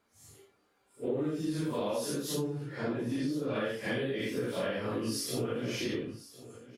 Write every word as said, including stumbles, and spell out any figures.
Ohne diese Voraussetzung kann in diesem Bereich keine echte Freihandelszone entstehen.